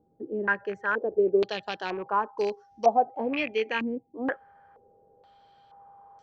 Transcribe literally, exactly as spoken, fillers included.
Iraq के साथ अपने दो तरफ़ा ताल्लुकात को बहुत अहमियत देता है और